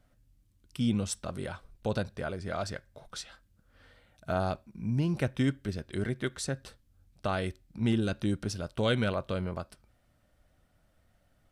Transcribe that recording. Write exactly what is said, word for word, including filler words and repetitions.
kiinnostavia potentiaalisia asiakkuuksia. Ää, minkä tyyppiset yritykset tai millä tyyppisellä toimialalla toimivat